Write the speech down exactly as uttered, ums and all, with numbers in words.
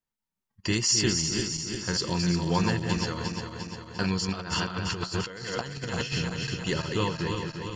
This series has only one episode and was not planned for the first time to be uploaded.